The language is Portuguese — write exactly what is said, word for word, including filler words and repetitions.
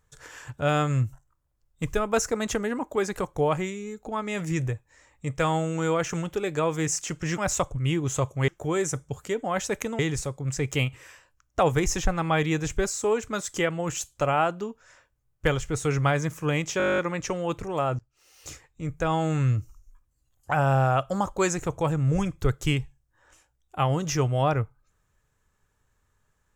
Um, então é basicamente a mesma coisa que ocorre com a minha vida. Então eu acho muito legal ver esse tipo de... Não é só comigo, só com ele, coisa, porque mostra que não é ele, só com não sei quem. Talvez seja na maioria das pessoas, mas o que é mostrado pelas pessoas mais influentes geralmente é um outro lado. Então, uh, uma coisa que ocorre muito aqui, aonde eu moro,